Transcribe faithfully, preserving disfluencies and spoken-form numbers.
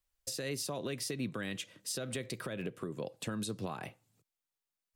S A Salt Lake City branch, subject to credit approval. Terms apply.